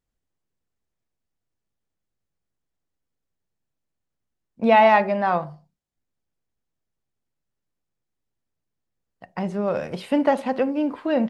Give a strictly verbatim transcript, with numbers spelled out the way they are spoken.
Ja, ja, genau. Also ich finde, das hat irgendwie einen coolen